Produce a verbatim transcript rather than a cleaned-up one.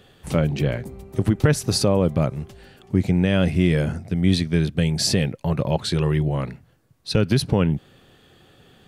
phone jack. If we press the solo button, we can now hear the music that is being sent onto auxiliary one. So at this point,